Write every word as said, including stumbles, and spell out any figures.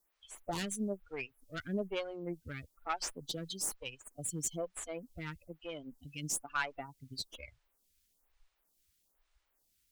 A spasm of grief or unavailing regret crossed the judge's face as his head sank back again against the high back of his chair.